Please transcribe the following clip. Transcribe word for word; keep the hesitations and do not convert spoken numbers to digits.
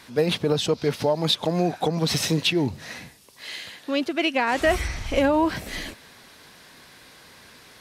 Parabéns pela sua performance. Como, como você se sentiu? Muito obrigada. Eu